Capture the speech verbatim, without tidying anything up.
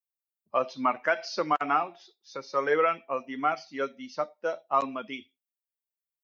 Els mercats setmanals se celebren el dimarts i el dissabte al matí.